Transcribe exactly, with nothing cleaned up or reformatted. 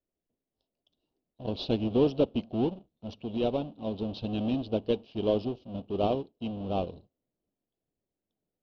Els seguidors d'Epicur estudiaven els ensenyaments d'aquest filòsof natural i moral.